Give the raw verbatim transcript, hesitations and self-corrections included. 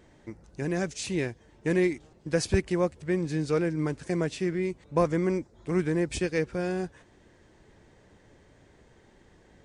يعني هف چیه يعني دەستپێکی وەکت بین زنجۆلە منطقەی ماچێبی باوێ من ڕوودەنێ بشێ قێپە